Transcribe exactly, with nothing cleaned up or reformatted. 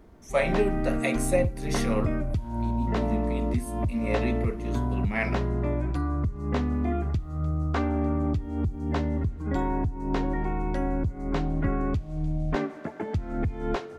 Find out the exact threshold. We need to repeat this in a reproducible manner.